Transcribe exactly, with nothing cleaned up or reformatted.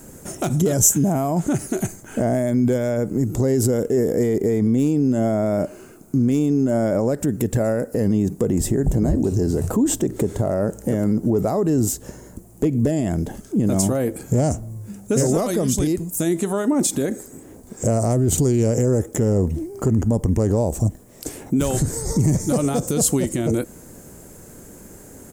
guest now, and uh, he plays a a, a mean uh, mean uh, electric guitar, and he's but he's here tonight with his acoustic guitar and without his big band. You know, that's right. Yeah. This is welcome, usually, Pete. Thank you very much, Dick. Uh, obviously, uh, Eric uh, couldn't come up and play golf, huh? No, no, not this weekend.